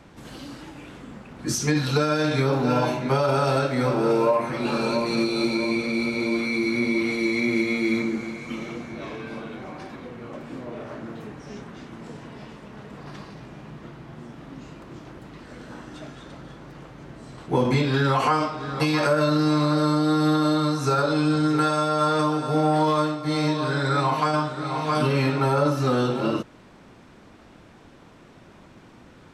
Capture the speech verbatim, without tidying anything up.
بسم الله الرحمن الرحيم وبالحق أنزلناه وبالحق نزل